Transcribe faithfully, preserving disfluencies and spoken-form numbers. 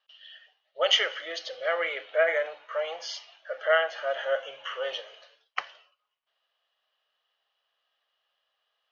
When she refused to marry a pagan prince, her parents had her imprisoned.